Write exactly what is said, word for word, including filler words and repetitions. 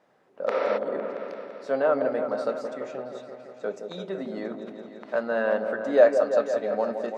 to up to the u. So now I'm going to make my substitutions. So it's e to the u, and then for dx I'm substituting one fifth